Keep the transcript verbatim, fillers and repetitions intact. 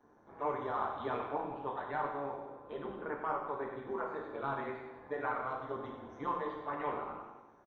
Victoria y Alfonso Gallardo en un reparto de figuras estelares de la radiodifusión española.